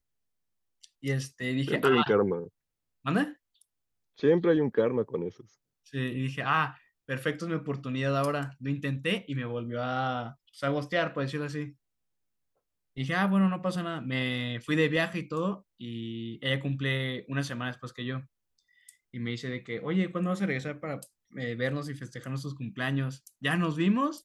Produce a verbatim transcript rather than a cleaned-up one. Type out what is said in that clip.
Y este, dije, Siempre hay un ah, karma. ¿manda? Siempre hay un karma con esos. Sí, y dije, ah, perfecto, es mi oportunidad ahora. Lo intenté y me volvió a, pues, a ghostear, por decirlo así. Y dije, ah, bueno, no pasa nada. Me fui de viaje y todo, y ella cumple una semana después que yo. Y me dice de que, oye, ¿cuándo vas a regresar para eh, vernos y festejar nuestros cumpleaños? Ya nos vimos